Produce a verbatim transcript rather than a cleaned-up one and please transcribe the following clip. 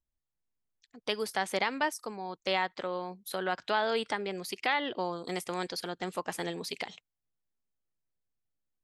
¿Te gusta hacer ambas, como teatro solo actuado y también musical, o en este momento solo te enfocas en el musical?